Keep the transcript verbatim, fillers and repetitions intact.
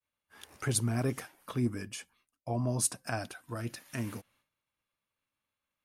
Prismatic cleavage almost at right angles.